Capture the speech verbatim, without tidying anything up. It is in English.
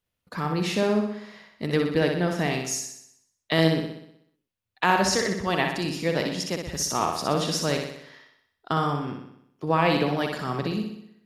comedy show, and they would be like, "No, thanks." And at a certain point after you hear that, you just get pissed off. So I was just like, um, "Why? You don't like comedy?"